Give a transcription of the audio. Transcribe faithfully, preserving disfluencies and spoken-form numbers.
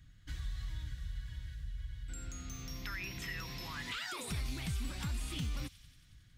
Three, two, one.